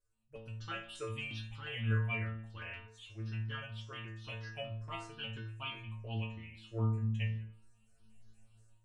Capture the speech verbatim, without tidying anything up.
The types of these pioneer ironclads, which had demonstrated such unprecedented fighting qualities, were continued.